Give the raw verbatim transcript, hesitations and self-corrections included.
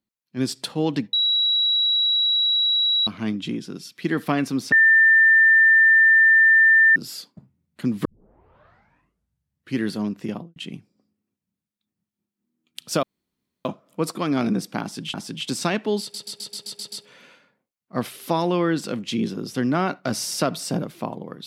and is told to get behind Jesus. Peter finds himself convert Peter's own theology. So, what's going on in this passage? Disciples are followers of Jesus. They're not a subset of followers.